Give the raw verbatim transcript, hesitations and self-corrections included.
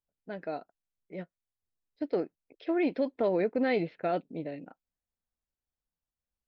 なんか、いや、ちょっと距離取った方が良くないですかみたいな。